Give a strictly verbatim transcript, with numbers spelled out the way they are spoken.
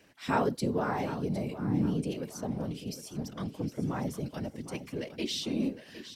How do I, you know, mediate with someone who seems uncompromising on a particular issue?